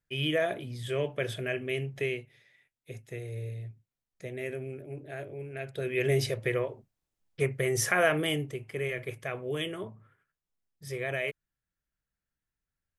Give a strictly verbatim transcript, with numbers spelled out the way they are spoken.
ira y yo personalmente este, tener un, un- a- un acto de violencia, pero que pensadamente crea que está bueno llegar a